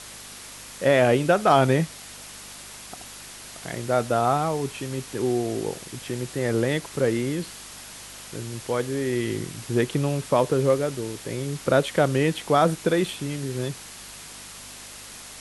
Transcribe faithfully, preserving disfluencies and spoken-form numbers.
É, ainda dá, né? Ainda dá, o time, te- o, o time tem elenco pra isso. Você não pode dizer que não falta jogador. Tem praticamente quase três times, né?